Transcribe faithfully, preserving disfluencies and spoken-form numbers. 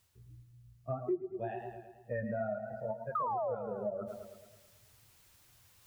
Uh, it was wet, and uh, so it felt rather large.